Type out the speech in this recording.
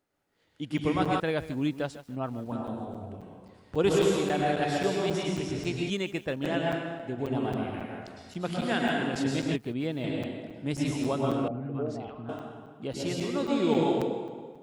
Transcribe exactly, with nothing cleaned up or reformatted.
Y que por más que traiga figuritas, no arma un buen conjunto. Por eso es que la relación Messi-P S G tiene que terminar de buena manera. ¿Se imaginan en el semestre que viene Messi jugando en el Barcelona y haciendo, no digo